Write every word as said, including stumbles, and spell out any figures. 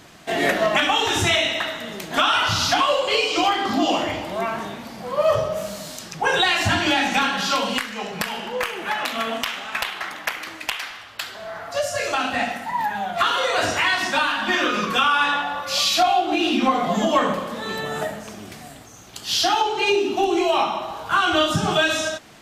Yeah. And Moses said, God, show me your glory. When's the last time you asked God to show him your glory? I don't know. Just think about that. How many of us ask God, literally, God, show me your glory? Show me who you are. I don't know, some of us